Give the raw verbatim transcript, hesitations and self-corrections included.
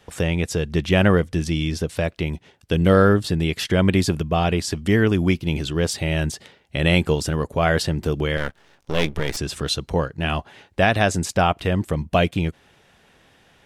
thing. It's a degenerative disease affecting the nerves and the extremities of the body, severely weakening his wrists, hands, and ankles, and it requires him to wear leg braces for support. Now, that hasn't stopped him from biking